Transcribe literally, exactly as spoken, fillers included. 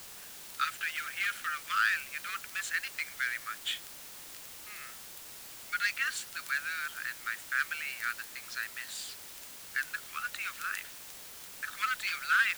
After you're here for a while, you don't miss anything very much. Hmm. But I guess the weather and my family are the things I miss. And the quality of life. The quality of life